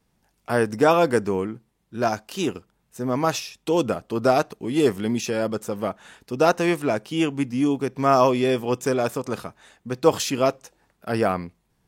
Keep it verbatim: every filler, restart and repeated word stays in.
האתגר הגדול להכיר, זה ממש תודה, תודעת אויב למי שהיה בצבא. תודעת אויב להכיר בדיוק את מה האויב רוצה לעשות לך, בתוך שירת הים.